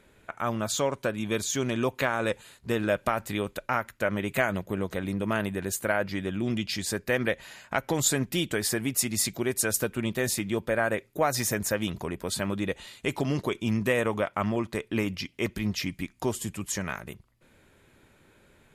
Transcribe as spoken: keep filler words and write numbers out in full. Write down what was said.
a una sorta di versione locale del Patriot Act americano, quello che all'indomani delle stragi dell'undici settembre ha consentito ai servizi di sicurezza statunitensi di operare quasi senza vincoli, possiamo dire, e comunque in deroga a molte leggi e principi costituzionali.